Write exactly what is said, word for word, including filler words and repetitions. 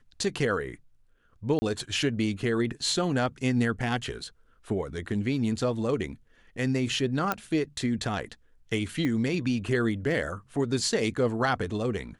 To carry. Bullets should be carried sewn up in their patches for the convenience of loading, and they should not fit too tight. A few may be carried bare for the sake of rapid loading.